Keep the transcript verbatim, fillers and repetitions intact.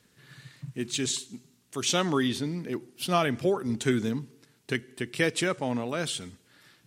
It's just, for some reason, it's not important to them to, to catch up on a lesson.